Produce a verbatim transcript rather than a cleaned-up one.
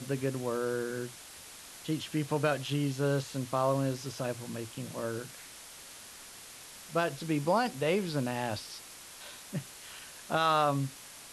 the good word, teach people about Jesus and following his disciple-making work. But to be blunt, Dave's an ass. um,